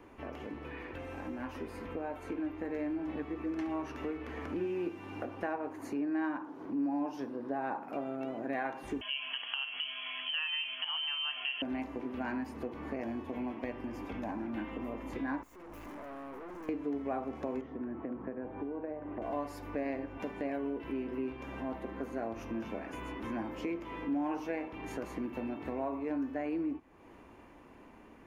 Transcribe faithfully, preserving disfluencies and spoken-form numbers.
kažem, našoj situaciji na terenu epidemiološkoj i ta vakcina može da da reakciju nekog dvanaestog, eventualno petnaestog dana nakon vakcinacije. Idu blago povišene temperature, ospe po telu ili otoka zaočne žlezde. Znači, može sa simptomatologijom da imi